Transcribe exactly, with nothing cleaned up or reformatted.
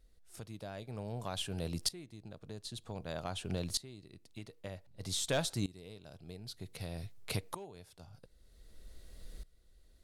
fordi der er ikke nogen rationalitet i den, og på det her tidspunkt er rationalitet et, et af, af de største idealer, et menneske kan, kan gå efter.